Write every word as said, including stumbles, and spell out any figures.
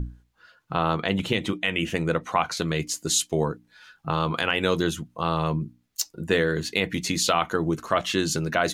Um, and you can't do anything that approximates the sport. Um, and I know there's um, there's amputee soccer with crutches, and the guys